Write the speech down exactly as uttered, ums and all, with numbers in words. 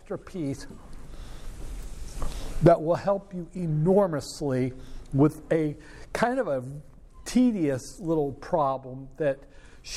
extra piece that will help you enormously with a kind of a tedious little problem that